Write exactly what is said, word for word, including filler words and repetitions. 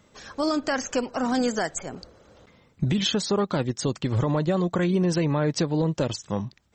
волонтерським організаціям. Більше сорок відсотків громадян України займаються волонтерством.